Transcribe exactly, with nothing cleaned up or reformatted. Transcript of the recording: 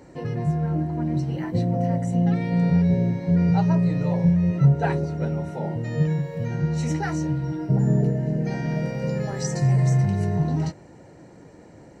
Taking us around the corner to the actual taxi. I'll have you know, that's Renault four. She's classic. Worst